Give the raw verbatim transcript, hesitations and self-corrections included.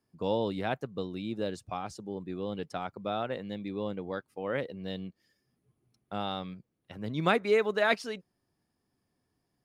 goal. You have to believe that it's possible and be willing to talk about it, and then be willing to work for it. And then, um, and then you might be able to actually